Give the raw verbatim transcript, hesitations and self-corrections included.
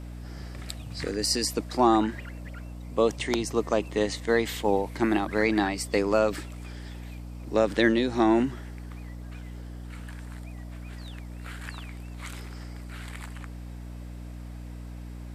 So this is the plum. Both trees look like this, very full, coming out very nice. They love love their new home.